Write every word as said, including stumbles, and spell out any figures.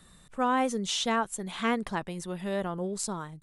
Cries and shouts and hand clappings were heard on all sides.